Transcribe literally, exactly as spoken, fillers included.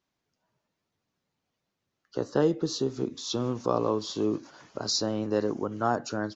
Cathay Pacific soon followed suit by saying that it would not transport